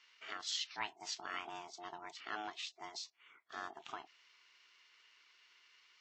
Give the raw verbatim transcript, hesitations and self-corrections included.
how straight this line is. In other words, how much does uh, the point